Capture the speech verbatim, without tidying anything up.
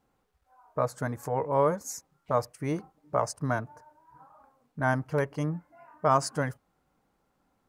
past twenty-four hours, past week, past month. Now I'm clicking past twenty